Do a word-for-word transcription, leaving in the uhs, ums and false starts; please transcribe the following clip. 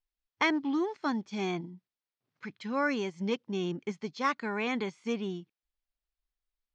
And Bloemfontein. Pretoria's nickname is the Jacaranda City.